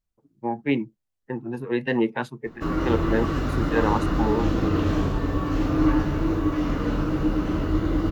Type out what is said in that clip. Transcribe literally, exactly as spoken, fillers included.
un fin. Entonces, ahorita en mi caso, que te dije que lo que me considera más como un